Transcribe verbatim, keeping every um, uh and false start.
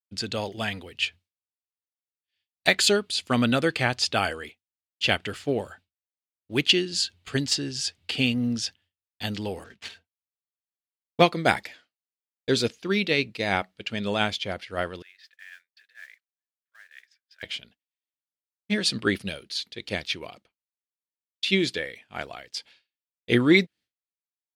adult language. Excerpts from Another Cat's Diary, Chapter four, Witches, Princes, Kings, and Lords. Welcome back. There's a three-day gap between the last chapter I released and today, Friday's section. Here are some brief notes to catch you up. Tuesday highlights. A read